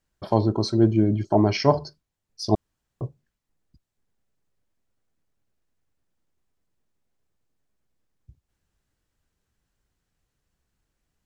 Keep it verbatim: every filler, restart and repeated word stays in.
à force de consommer du, du format short. c'est-